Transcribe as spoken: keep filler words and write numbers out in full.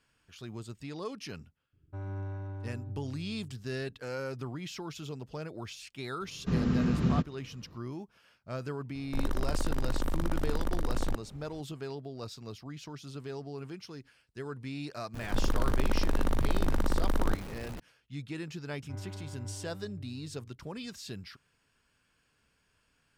actually was a theologian and believed that uh, the resources on the planet were scarce and that as populations grew, uh, there would be less and less food available, less and less metals available, less and less resources available, and eventually there would be uh, mass starvation and pain and suffering. And you get into the nineteen sixties and seventies of the twentieth century,